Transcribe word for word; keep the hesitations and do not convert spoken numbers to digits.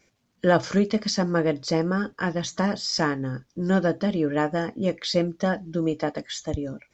La fruita que s'emmagatzema ha d'estar sana, no deteriorada i exempta d'humitat exterior.